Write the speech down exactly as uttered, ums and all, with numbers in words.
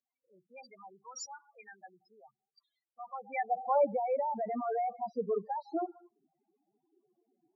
en piel de mariposa en Andalucía. Pocos días después, Yaira, veremos de caso por caso,